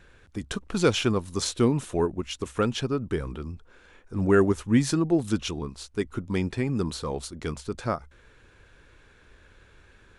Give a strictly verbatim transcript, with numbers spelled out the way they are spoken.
They took possession of the stone fort which the French had abandoned, and where with reasonable vigilance they could maintain themselves against attack.